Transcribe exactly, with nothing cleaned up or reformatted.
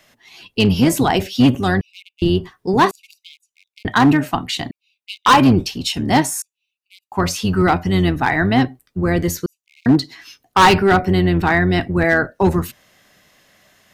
In his life, he'd learned to be less responsible and underfunction. I didn't teach him this. Of course, he grew up in an environment where this was learned. I grew up in an environment where over